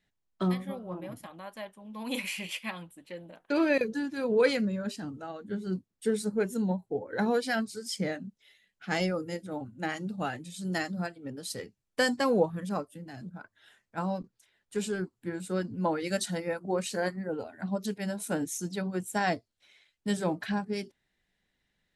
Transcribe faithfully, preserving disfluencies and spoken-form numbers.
但是我没有嗯，想到在中东也是这样子，真的。对对对，我也没有想到，就是就是会这么火。然后像之前还有那种男团，就是男团里面的谁，但但我很少追男团。然后就是比如说某一个成员过生日了，然后这边的粉丝就会在那种咖啡